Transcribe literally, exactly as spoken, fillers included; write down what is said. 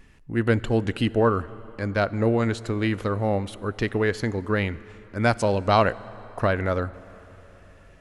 We've been told to keep order, and that no one is to leave their homes or take away a single grain, and that's all about it," cried another.